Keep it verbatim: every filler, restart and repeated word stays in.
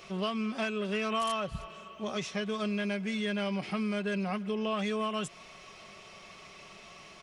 ظمأ الغراث، وأشهد أن نبينا محمدًا عبد الله ورسوله.